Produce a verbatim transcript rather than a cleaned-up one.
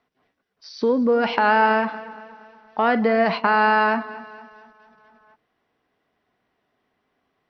subha, qadha.